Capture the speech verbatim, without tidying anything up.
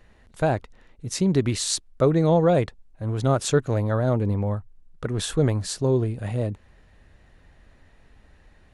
In fact, it seemed to be spouting all right and was not circling around anymore, but was swimming slowly ahead.